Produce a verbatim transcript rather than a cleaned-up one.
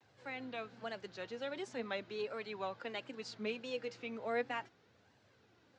Friend of one of the judges already, so it might be already well connected, which may be a good thing or a bad thing.